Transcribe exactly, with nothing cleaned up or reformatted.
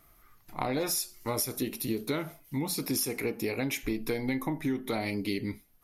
Alles, was er diktierte, musste die Sekretärin später in den Computer eingeben.